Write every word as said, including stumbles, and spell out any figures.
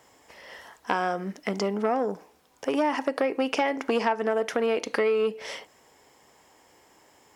um, and enroll. But yeah, have a great weekend. We have another twenty-eight degree